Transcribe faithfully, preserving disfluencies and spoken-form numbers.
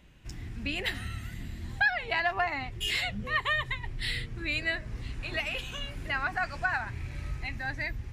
Vino. Ya lo fue. Vino y la, y la masa ocupada. Entonces